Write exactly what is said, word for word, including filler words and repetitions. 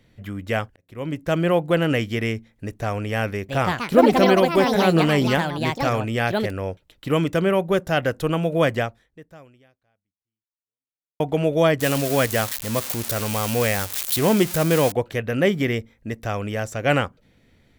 Juja. Kilomita mirongo ĩna na igĩrĩ nĩ taũni ya Thika. Kilomita mirongo ĩtano na inya nĩ taũni ya Keno. Kilomita mirongo ĩtandatũ na mũgwanja nĩ taũni ya Mirongo mũgwanja na mũgwanja nĩ makutano ma Mwea. Kilomita mirongo kenda na igĩrĩ nĩ taũni ya Sagana.